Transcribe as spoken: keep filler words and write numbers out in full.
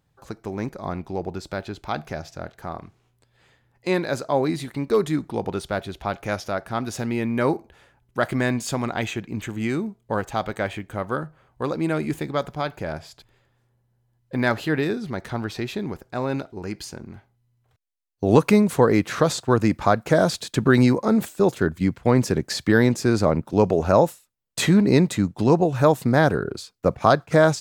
click the link on global dispatches podcast dot com. And as always, you can go to global dispatches podcast dot com to send me a note, recommend someone I should interview or a topic I should cover, or let me know what you think about the podcast. And now here it is, my conversation with Ellen Laipson. Looking for a trustworthy podcast to bring you unfiltered viewpoints and experiences on global health? Tune into Global Health Matters, the podcast